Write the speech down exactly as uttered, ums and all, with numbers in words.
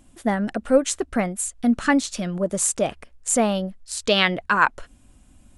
of them approached the prince and punched him with a stick, saying, "Stand up."